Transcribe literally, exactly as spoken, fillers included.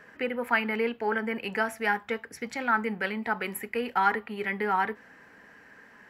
பிரிவு ஃபைனலில் போலந்தின் இகா ஸ்வியாடெக் சுவிட்சர்லாந்தின் பெலிண்டா பென்சிக்கை ஆறுக்கு இரண்டு ஆறு